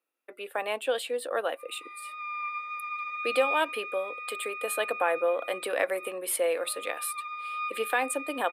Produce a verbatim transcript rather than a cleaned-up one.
it be financial issues or life issues. We don't want people to treat this like a Bible and do everything we say or suggest. If you find something helpful,